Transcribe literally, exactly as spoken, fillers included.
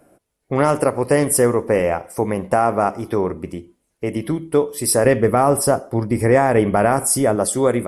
Un'altra potenza europea fomentava i Torbidi, e di tutto si sarebbe valsa pur di creare imbarazzi alla sua rivalsa.